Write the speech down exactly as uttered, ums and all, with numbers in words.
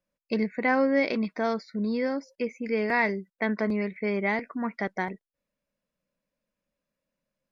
El fraude en Estados Unidos es ilegal tanto a nivel federal como estatal.